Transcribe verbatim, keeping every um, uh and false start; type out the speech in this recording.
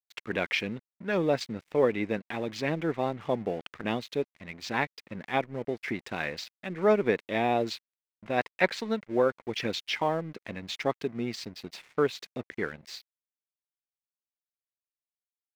production, no less an authority than Alexander von Humboldt pronounced it an exact and admirable treatise, and wrote of it as that excellent work which has charmed and instructed me since its first appearance.